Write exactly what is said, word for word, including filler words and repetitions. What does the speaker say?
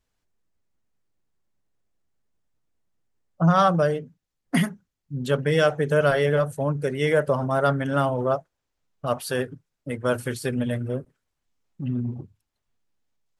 हाँ भाई। जब भी आप इधर आइएगा फोन करिएगा तो हमारा मिलना होगा आपसे। एक बार फिर से मिलेंगे। हम्म,